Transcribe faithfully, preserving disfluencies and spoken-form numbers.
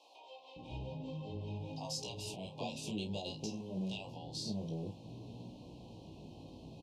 I'll step through by three minute intervals.